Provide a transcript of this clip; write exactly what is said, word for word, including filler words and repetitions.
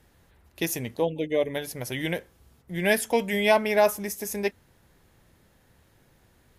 Kesinlikle onu da görmelisin. Mesela Uni- UNESCO Dünya Mirası listesinde